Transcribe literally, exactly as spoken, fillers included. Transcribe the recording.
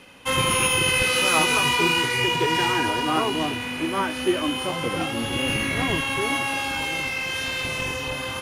You might see it on top of that. Oh, cool.